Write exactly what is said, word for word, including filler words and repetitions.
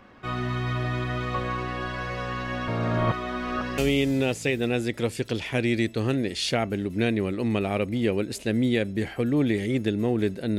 سيدنا ذكرى رفيق الحريري تهنئ الشعب اللبناني والأمة العربية والإسلامية بحلول عيد المولد